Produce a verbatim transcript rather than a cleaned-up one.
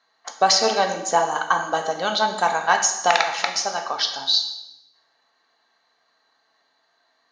Va ser organitzada en batallons encarregats de la defensa de costes.